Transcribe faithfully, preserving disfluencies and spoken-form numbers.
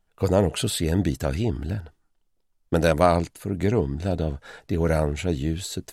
kunde han också se en bit av himlen. Men den var allt för grumlad av det orangea ljuset